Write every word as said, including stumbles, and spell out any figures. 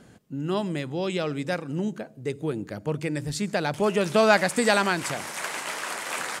No me voy a olvidar nunca de Cuenca, porque necesita el apoyo de toda Castilla-La Mancha.